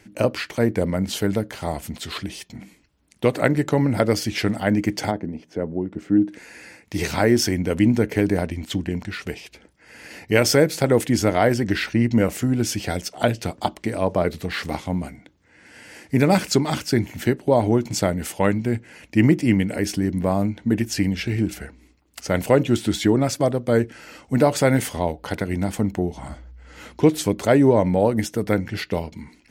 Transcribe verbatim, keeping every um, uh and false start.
Erbstreit der Mansfelder Grafen zu schlichten. Dort angekommen hat er sich schon einige Tage nicht sehr wohl gefühlt. Die Reise in der Winterkälte hat ihn zudem geschwächt. Er selbst hat auf dieser Reise geschrieben, er fühle sich als alter, abgearbeiteter, schwacher Mann. In der Nacht zum achtzehnten Februar holten seine Freunde, die mit ihm in Eisleben waren, medizinische Hilfe. Sein Freund Justus Jonas war dabei und auch seine Frau Katharina von Bora. Kurz vor drei Uhr am Morgen ist er dann gestorben.